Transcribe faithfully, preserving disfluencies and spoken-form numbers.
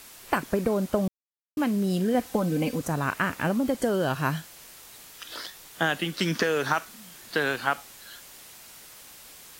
ตักไปโดนตรงมันมีเลือดปนอยู่ในอุจจาระอ่ะแล้วมันจะเจอเหรอคะอ่าจริงๆเจอครับเจอครับ